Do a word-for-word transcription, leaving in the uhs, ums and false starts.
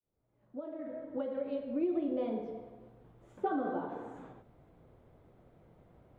Wondered whether it really meant some of us.